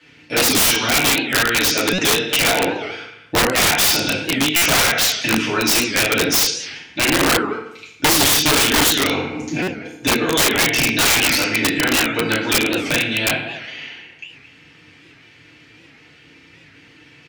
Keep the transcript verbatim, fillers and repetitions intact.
as the surrounding areas of the dead cattle were absent of any tracks and forensic evidence. Now remember, this is just a few years ago, the early nineteen nineties. I mean, the internet wouldn't have really been a thing yet.